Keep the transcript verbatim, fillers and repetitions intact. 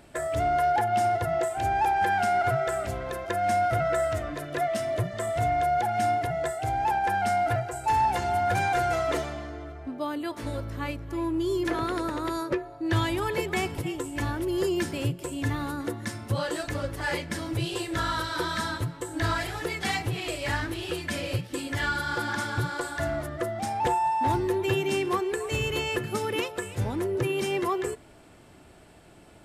বলো কোথায় তুমি মা, নয়ন দেখে আমি দেখি না। বলো কোথায় তুমি মা, নয়ন দেখে আমি দেখি না। মন্দিরে মন্দিরে ঘুরে মন্দিরে মন্দিরে